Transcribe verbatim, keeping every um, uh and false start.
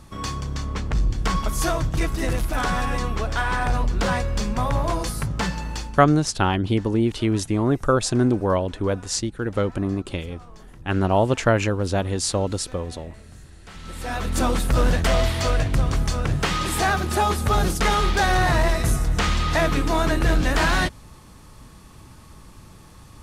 I'm so gifted at finding what I don't like the most. From this time, he believed he was the only person in the world who had the secret of opening the cave, and that all the treasure was at his sole disposal. Let's have a toast for the, let's have a toast for the scumbags. Every one of them that I